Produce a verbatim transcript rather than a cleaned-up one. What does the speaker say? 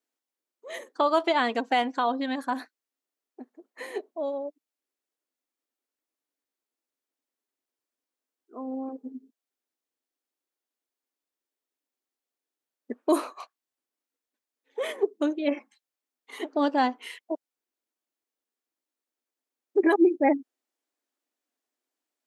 เขาก็ไปอ่านกับแฟนเขาใช่ไหมคะ? โอ้ อืม โอเค โอ้ ตาย โอ้ ก็มีแฟน